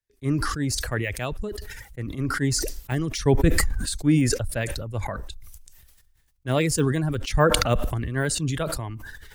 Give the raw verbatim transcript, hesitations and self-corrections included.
increased cardiac output, and increased inotropic squeeze effect of the heart. Now, like I said, we're going to have a chart up on interesting g dot com